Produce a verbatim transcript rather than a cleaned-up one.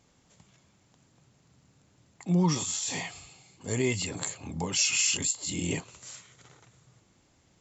ужасы рейтинг больше шести